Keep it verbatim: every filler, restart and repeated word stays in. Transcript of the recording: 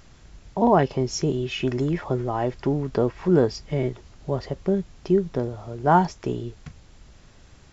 all I can say is she lived her life to the fullest and was happy till the her last day